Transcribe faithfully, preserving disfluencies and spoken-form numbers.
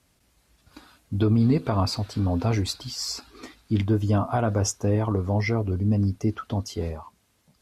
Dominé par un sentiment d'injustice, il devient Alabaster, le vengeur de l'humanité tout entière.